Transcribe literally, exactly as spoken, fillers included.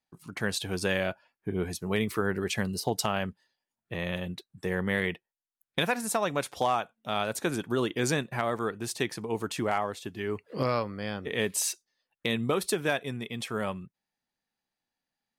returns to Hosea, who has been waiting for her to return this whole time, and they're married. And if that doesn't sound like much plot, uh, that's because it really isn't. However, this takes over two hours to do. Oh, man. It's and most of that in the interim